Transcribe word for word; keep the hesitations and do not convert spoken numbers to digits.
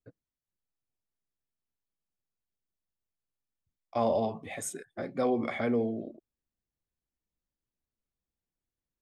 اه اه، بيحس الجو بيبقى حلو.